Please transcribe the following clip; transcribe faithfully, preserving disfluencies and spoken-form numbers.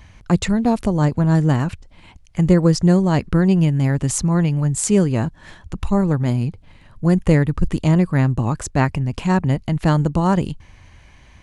I turned off the light when I left, and there was no light burning in there this morning when Celia, the parlor maid, went there to put the anagram box back in the cabinet and found the body.